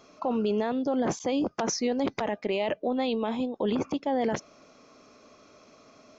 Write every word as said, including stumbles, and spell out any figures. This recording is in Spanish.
combinando las seis pasiones para crear una imagen holística de la salud.